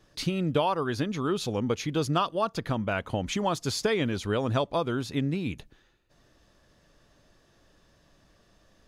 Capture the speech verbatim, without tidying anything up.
teen daughter is in Jerusalem, but she does not want to come back home. She wants to stay in Israel and help others in need.